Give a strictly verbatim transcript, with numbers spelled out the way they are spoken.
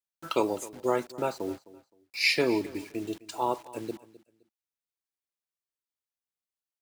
circle of bright metal showed between the top and the